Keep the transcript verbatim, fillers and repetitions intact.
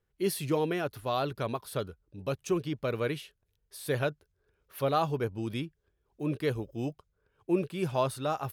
اس یوم اطفال کا مقصد بچوں کی پرورش، صحت، فلاح و بہبودی، ان کے حقوق، ان کی حوصلہ